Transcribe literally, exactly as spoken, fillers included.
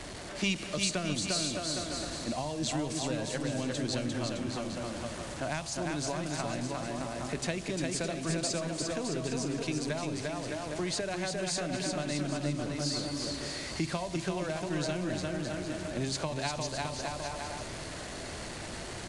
heap of stones. And all Israel fled, everyone to his own home. Now Absalom in his lifetime had taken and set up for himself the pillar that is in the king's valley. For he said, I have no son to keep my name in my nameless. He called the pillar after his own name, and it is called Absalom.